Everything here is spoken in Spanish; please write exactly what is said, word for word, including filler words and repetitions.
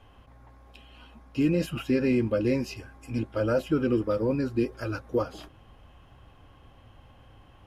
Tiene su sede en Valencia, en el Palacio de los Barones de Alacuás.